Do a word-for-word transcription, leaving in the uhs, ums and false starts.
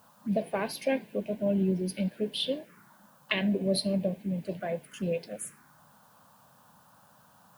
The Fast-Track protocol uses encryption and was not documented by its creators.